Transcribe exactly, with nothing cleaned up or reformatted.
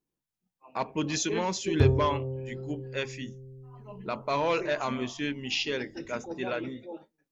Applaudissements sur les bancs du groupe F I. La parole est à Monsieur Michel Castellani.